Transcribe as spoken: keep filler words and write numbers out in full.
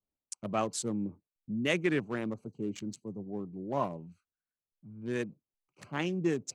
about some negative ramifications for the word love that kinda